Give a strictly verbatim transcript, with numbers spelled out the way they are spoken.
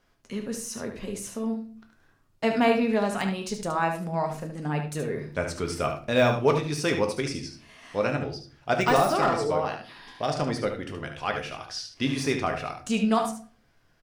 it was so peaceful. It made me realise I need to dive more often than I do. That's good stuff. And uh, what did you see? What species? What animals? I think last I time we spoke. Lot. Last time we spoke, we were talking about tiger sharks. Did you see a tiger shark? Did not.